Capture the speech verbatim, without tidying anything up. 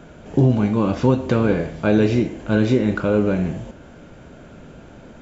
oh my god I forgot to tell eh I legit I legit am colour blind eh